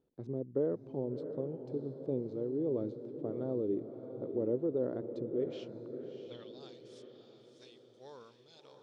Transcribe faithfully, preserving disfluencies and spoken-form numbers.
As my bare palms clung to the things, I realized with finality that whatever their activation, their life, they were metal.